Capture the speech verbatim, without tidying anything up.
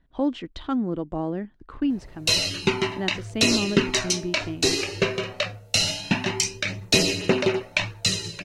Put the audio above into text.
"Hold your tongue, little baller, the Queen's coming." And at the same moment the Queen Bee came.